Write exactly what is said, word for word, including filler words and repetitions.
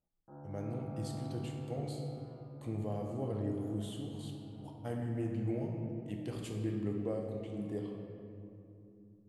Maintenant, est-ce que toi tu penses qu'on va avoir les ressources pour allumer de loin et perturber le bloc bas contre l'Inter?